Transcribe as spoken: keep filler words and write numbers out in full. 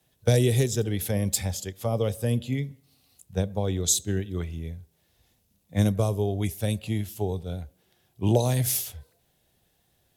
Bow your heads, that'll be fantastic. Father, I thank you that by your Spirit you're here. And above all, we thank you for the life